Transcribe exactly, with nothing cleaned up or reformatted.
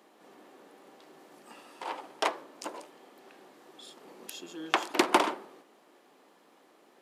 Some more scissors.